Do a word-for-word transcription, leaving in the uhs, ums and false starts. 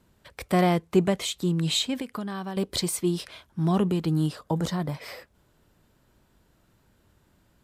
které tibetští mniši vykonávali při svých morbidních obřadech.